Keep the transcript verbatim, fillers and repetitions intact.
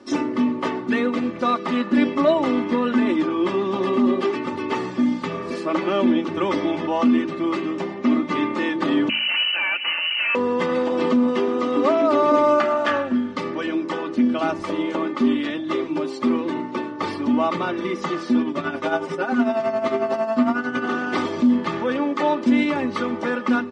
Deu um toque, driblou um goleiro, só não entrou com bola e tudo, porque teve o... Oh, oh, oh. Foi um gol de classe onde ele mostrou sua malícia e sua raça. Foi um gol de anjo, um verdadeiro.